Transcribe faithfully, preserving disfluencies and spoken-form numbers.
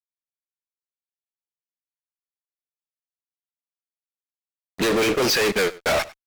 ये बिल्कुल सही कहा।